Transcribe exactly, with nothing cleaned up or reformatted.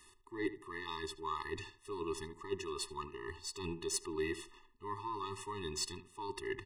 great gray eyes wide, filled with incredulous wonder, stunned disbelief, nor Hall for an instant faltered.